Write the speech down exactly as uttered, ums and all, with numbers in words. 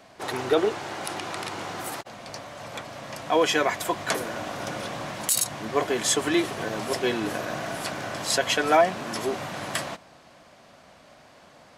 من قبل. اول شيء راح تفك البرغي السفلي، برغي السكشن لاين اللي هو